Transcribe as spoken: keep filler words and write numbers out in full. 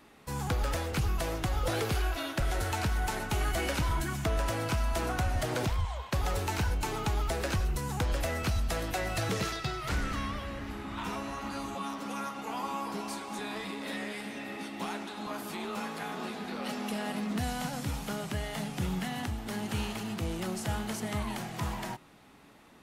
got enough of every melody. They all sound the same.